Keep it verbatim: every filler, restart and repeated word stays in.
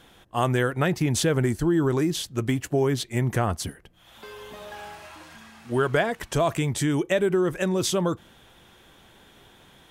on their nineteen seventy-three release, The Beach Boys in Concert. We're back talking to editor of Endless Summer,